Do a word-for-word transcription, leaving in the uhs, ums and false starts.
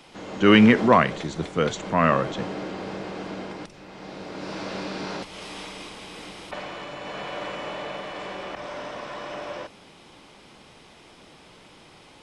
Doing it right is the first priority.